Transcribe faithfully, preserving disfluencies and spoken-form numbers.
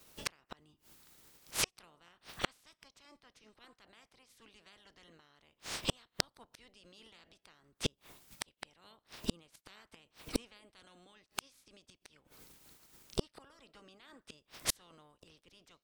Trapani. Si trova a settecentocinquanta metri sul livello del mare e ha poco più di mille abitanti, che però in estate diventano moltissimi di più. I colori dominanti sono il grigio